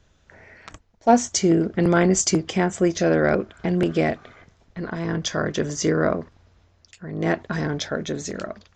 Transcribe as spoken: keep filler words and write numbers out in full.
Plus two and minus two cancel each other out, and we get an ion charge of zero, or net ion charge of zero.